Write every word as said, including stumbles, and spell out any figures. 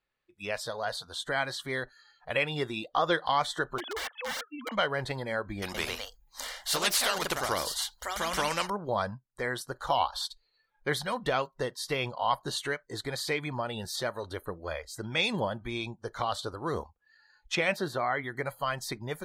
the S L S or the Stratosphere at any of the other off-strip, or even by renting an Airbnb. So let's start with the pros. Pro, pro number one, there's the cost. There's no doubt that staying off the Strip is going to save you money in several different ways. The main one being the cost of the room. Chances are you're going to find significant